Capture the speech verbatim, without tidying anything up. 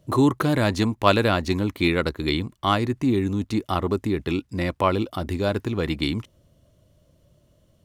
ഗൂർഖ രാജ്യം പല രാജ്യങ്ങൾ കീഴടക്കുകയും ആയിരത്തി എഴുന്നൂറ്റി അറുപത്തിയെട്ടിൽ നേപ്പാളിൽ അധികാരത്തിൽ വരികയും ചെയ്തു.